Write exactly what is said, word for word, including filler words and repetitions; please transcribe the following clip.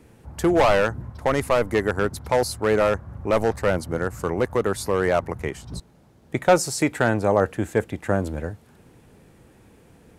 Two-wire, twenty-five gigahertz pulse radar level transmitter for liquid or slurry applications. Because the C-Trans L R two fifty transmitter